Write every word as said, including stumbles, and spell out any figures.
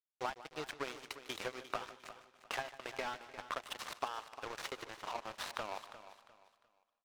Lighting his way, he hurried back, carefully guarding the precious spark that was hidden in the hollow stalk.